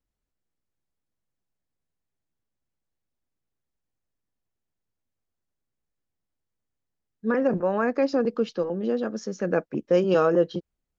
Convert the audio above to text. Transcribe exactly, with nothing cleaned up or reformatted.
Mas é bom, é questão de costume, já já você se adapta. E olha, eu te